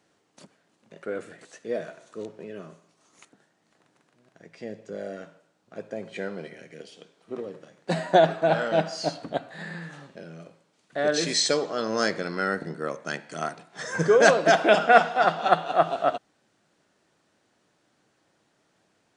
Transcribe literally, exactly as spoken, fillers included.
Perfect. Yeah. Go. You know. I can't. Uh, I thank Germany. I guess. Who do I thank? My parents. You know. But she's so unlike an American girl. Thank God. Good.